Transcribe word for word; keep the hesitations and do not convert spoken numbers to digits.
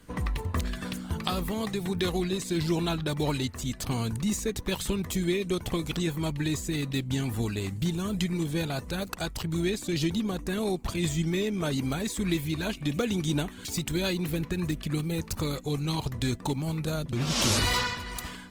Avant de vous dérouler ce journal, d'abord les titres. dix-sept personnes tuées, d'autres grièvement blessées et des biens volés. Bilan d'une nouvelle attaque attribuée ce jeudi matin au présumé Maïmaï sur les villages de Balingina, situé à une vingtaine de kilomètres au nord de Komanda de Likoro.